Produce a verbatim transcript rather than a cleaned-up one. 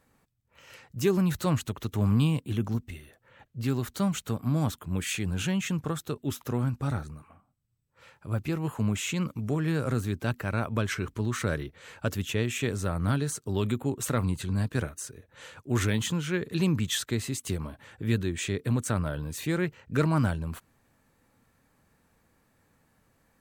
Дело не в том, что кто-то умнее или глупее. Дело в том, что мозг мужчин и женщин просто устроен по-разному. Во-первых, у мужчин более развита кора больших полушарий, отвечающая за анализ, логику, сравнительные операции. У женщин же лимбическая система, ведающая эмоциональной сферой, гормональным